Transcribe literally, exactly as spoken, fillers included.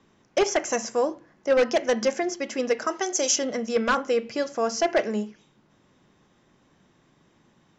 If successful, they will get the difference between the compensation and the amount they appealed for separately.